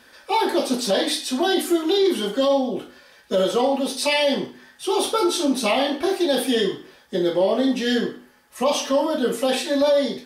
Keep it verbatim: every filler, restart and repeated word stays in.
I got a taste way through leaves of gold. They're as old as time, so I'll spend some time pecking a few in the morning dew, frost covered and freshly laid.